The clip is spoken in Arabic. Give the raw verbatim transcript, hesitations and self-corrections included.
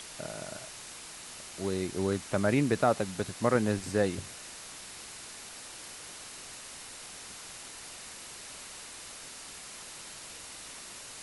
و- والتمارين بتاعتك بتتمرن ازاي؟